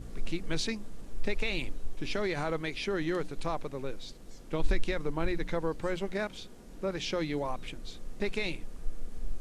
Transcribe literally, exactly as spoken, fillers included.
but keep missing? Take AIM to show you how to make sure you're at the top of the list. Don't think you have the money to cover appraisal gaps? Let us show you options. Take AIM.